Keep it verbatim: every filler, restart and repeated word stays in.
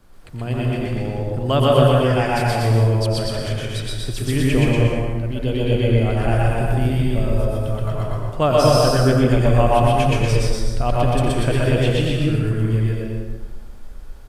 My name is love of access to women's practitioners. It's free to join. w w w dot apathy dot com. Plus, every week we have optional choices to opt into a cutting-edge teaching group.